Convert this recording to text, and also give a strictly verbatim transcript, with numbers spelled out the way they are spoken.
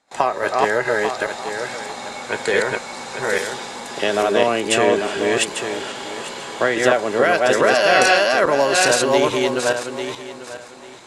pot right there, right there, right there, right there. And I'm going to right that one right there, right there, below seventy,